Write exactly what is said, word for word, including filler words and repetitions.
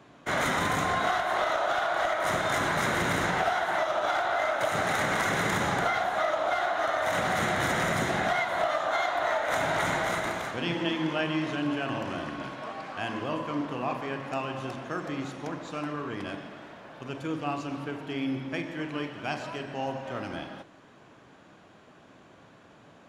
Good evening, ladies and gentlemen, and welcome to Lafayette College's Kirby Sports Center Arena for the two thousand fifteen Patriot League Basketball Tournament.